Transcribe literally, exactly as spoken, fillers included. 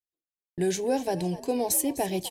Le joueur va donc commencer par étudier